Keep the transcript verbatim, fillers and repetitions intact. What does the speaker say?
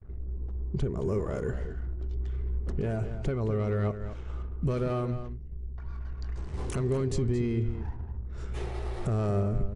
I'll take my lowrider. Yeah, take my lowrider out. But um, I'm going to be uh,